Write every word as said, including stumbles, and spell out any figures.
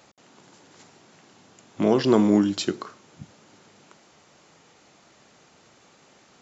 можно мультик